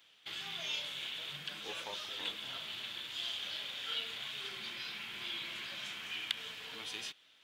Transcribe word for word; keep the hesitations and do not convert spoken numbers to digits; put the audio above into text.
O foco. Não sei se